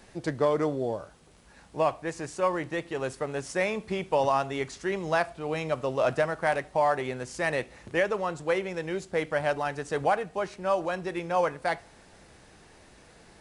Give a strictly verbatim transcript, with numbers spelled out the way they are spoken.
to go to war. Look, this is so ridiculous. From the same people on the extreme left wing of the uh, Democratic Party in the Senate, they're the ones waving the newspaper headlines that say, what did Bush know? When did he know it? In fact,